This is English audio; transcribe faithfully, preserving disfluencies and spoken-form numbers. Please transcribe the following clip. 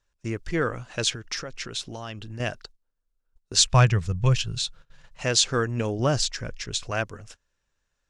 The Epeira has her treacherous limed net. The spider of the bushes has her no less treacherous labyrinth.